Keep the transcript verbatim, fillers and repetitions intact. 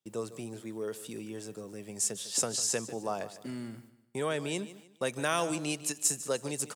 those beings we were a few years ago, living such such simple lives. Mm. You know what I mean? Like now we need to, to like we need to